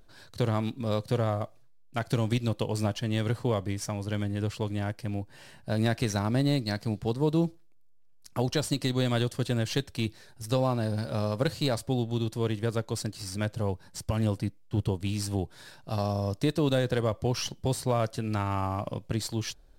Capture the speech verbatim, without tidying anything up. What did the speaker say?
ktorá, ktorá, na ktorom vidno to označenie vrchu, aby samozrejme nedošlo k nejakému, nejakej zámene, k nejakému podvodu. A účastník, keď bude mať odfotené všetky zdolané vrchy a spolu budú tvoriť viac ako osemtisíc metrov, splnil tý, túto výzvu. Tieto údaje treba pošl- poslať na príslušný